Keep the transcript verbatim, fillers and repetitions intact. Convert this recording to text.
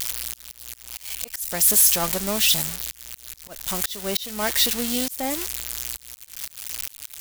expresses strong emotion. What punctuation mark should we use then?